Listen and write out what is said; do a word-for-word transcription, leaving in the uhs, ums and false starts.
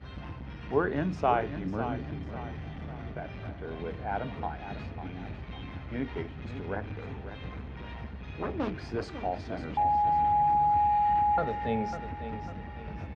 We're inside the emergency center with Adam Hines, Communications Director. What makes this call center? One of the things, the things, the things